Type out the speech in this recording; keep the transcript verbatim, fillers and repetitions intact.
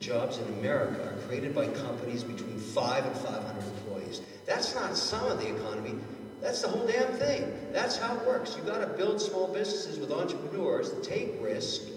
Jobs in America are created by companies between five and five hundred employees. That's not some of the economy. That's the whole damn thing. That's how it works. You've got to build small businesses with entrepreneurs that take risk